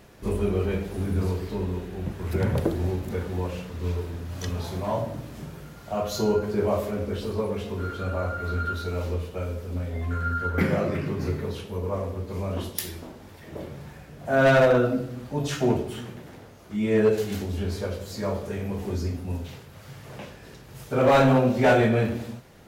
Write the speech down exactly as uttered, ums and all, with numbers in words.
Doutor Rui Barreto liderou todo o projeto do Grupo Tecnológico do, do Nacional. A pessoa que esteve à frente destas obras todas, que já lá apresentou o senhor Álvaro Ferreira, também muito obrigado, e todos aqueles que colaboraram para tornar isto possível. Uh, o desporto e a inteligência artificial têm uma coisa em comum. Trabalham diariamente